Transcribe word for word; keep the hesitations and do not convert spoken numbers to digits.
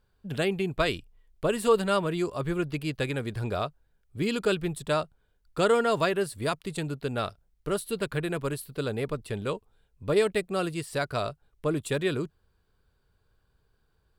Covid nineteen పై పరిశోధన మరియు అభివృద్ధికి తగిన విధంగా వీలు కల్పించుట, కరోనా వైరస్ వ్యాప్తి చెందుతున్న ప్రస్తుత కఠిన పరిస్థితుల నేపథ్యంలో బయోటెక్నాలజీ శాఖ పలు చర్యలు